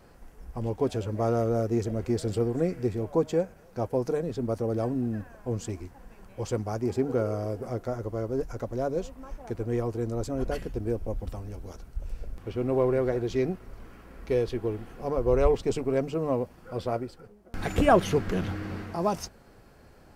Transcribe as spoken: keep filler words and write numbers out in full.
Amb el cotxe se'n va, diguéssim, aquí a Sant Sadurní, deixa el cotxe, agafa el tren i se'n va treballar on, on sigui. O se'n va, diguéssim, que a, a, a Capellades, que també hi ha el tren de la Generalitat, que també el pot portar un lloc o altre. Per això no veureu gaire gent que circulem. Home, veureu els que circulem són els avis. Aquí al súper, abans